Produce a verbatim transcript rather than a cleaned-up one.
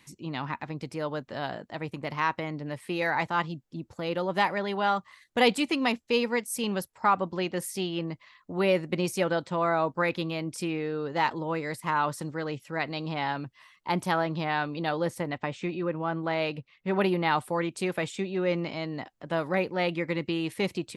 you know, having to deal with uh, everything that happened and the fear. I thought he he played all of that really well. But I do think my favorite scene was probably the scene with Benicio del Toro breaking into that lawyer's house and really threatening him and telling him, you know, listen, if I shoot you in one leg, what are you now, forty-two? If I shoot you in, in the right leg, you're going to be fifty-two.